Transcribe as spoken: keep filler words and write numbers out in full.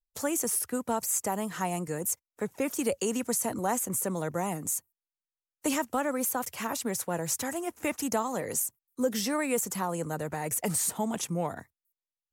Places scoop up stunning high-end goods for fifty to eighty percent less than similar brands. They have buttery soft cashmere sweaters starting at fifty dollars, luxurious Italian leather bags, and so much more.